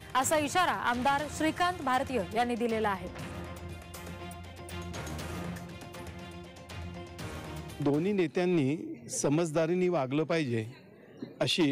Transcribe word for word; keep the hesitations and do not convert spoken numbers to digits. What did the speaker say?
असा इशारा आमदार श्रीकांत भारतीय यांनी दिलेला आहे। दोन्ही नेत्यांनी समजदारीने वागलं पाहिजे अशी